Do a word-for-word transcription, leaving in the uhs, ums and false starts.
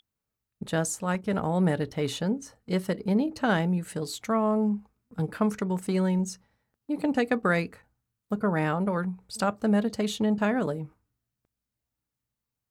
Just like in all meditations, if at any time you feel strong, uncomfortable feelings, you can take a break, look around, or stop the meditation entirely.